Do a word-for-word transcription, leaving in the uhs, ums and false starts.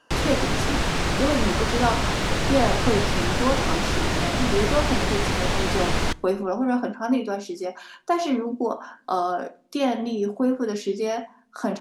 确定性，因为你不知道店会停多长时间，比如说可能会几分钟就恢复了，或者很长的一段时间。但是如果呃电力恢复的时间很长